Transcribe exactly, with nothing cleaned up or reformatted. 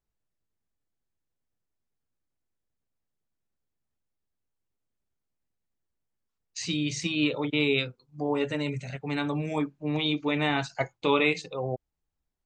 Sí, sí, oye, voy a tener, me estás recomendando muy, muy buenas actores